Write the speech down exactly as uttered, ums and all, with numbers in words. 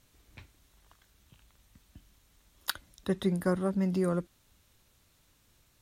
Rydw i'n gorfod mynd i ôl y